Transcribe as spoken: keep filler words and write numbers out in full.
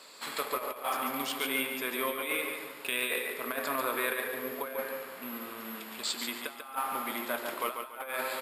tutta quella parte di muscoli interiori che permettono di avere comunque mh, flessibilità, mobilità articolare,